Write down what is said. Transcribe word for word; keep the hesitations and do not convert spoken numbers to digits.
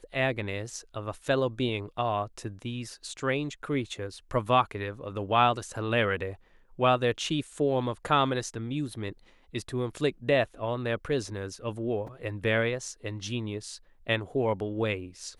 agonies of a fellow being are to these strange creatures provocative of the wildest hilarity, while their chief form of commonest amusement is to inflict death on their prisoners of war in various, ingenious, and horrible ways.